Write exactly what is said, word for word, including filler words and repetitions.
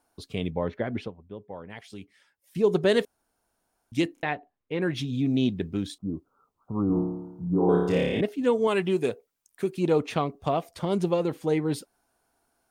those candy bars, grab yourself a Built Bar, and actually feel the benefit. Get that energy you need to boost you through your day. And if you don't want to do the cookie dough chunk puff, tons of other flavors